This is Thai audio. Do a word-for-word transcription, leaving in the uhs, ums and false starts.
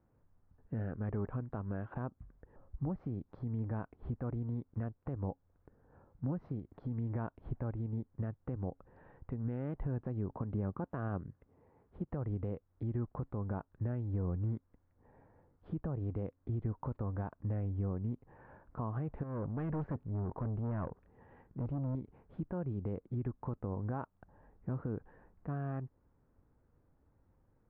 มาดูท่อนต่อมาครับもし君が一人になってももし君が一人になってもถึงแม้เธอจะอยู่คนเดียวก็ตาม一人でいることがないように一人でいることがないようにขอให้เธอไม่รู้สึกอยู่คนเดียวในที่นี้一人でいることがก็คือการ